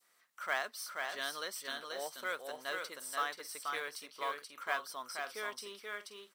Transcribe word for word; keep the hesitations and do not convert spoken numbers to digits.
Krebs, Krebs journalist, journalist and author of the noted cybersecurity blog Krebs on Security,